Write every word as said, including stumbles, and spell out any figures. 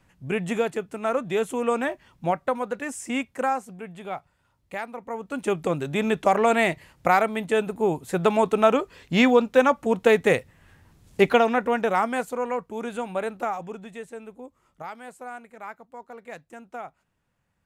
బ్రిడ్జిగా చెప్తున్నారు. దేశంలోనే మొట్టమొదటి సీ క్రాస్ బ్రిడ్జిగా కేంద్ర ప్రభుత్వం చెబుతోంది. దీన్ని త్వరలోనే ప్రారంభించేందుకు సిద్ధమవుతున్నారు. ఈ వంతెన పూర్తయితే ఇక్కడ ఉన్నటువంటి రామేశ్వరంలో టూరిజం మరింత అభివృద్ధి చేసేందుకు, రామేశ్వరానికి రాకపోకలకి అత్యంత